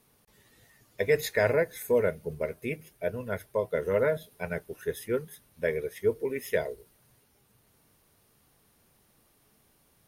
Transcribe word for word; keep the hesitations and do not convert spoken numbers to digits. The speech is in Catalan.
Aquests càrrecs foren convertits en unes poques hores en acusacions d'agressió policial.